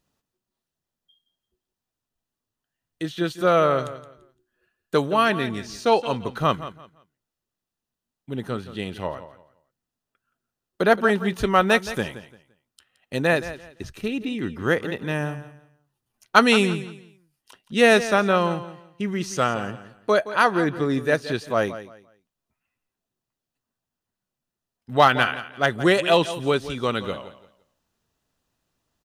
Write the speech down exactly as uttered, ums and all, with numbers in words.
It's just uh the whining is so unbecoming when it comes to James Harden. But that brings me to my next thing. And that's, is K D regretting it now? I mean, yes, I know he re-signed, but I really believe that's just like, why not? Like, where else was he going to go?